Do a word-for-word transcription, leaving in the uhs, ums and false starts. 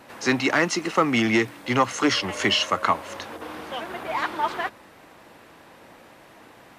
sind die einzige Familie, die noch frischen Fisch verkauft.